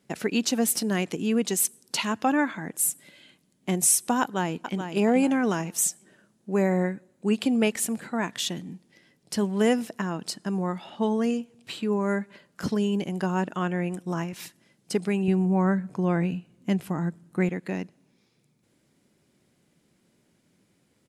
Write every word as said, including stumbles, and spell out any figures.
that for each of us tonight, that you would just tap on our hearts and spotlight an area in our lives where we can make some correction to live out a more holy, pure, clean, and God-honoring life to bring you more glory and for our greater good.